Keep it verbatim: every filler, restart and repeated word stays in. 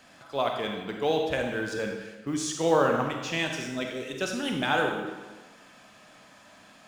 clock and the goaltenders and who's scoring, how many chances, and like it doesn't really matter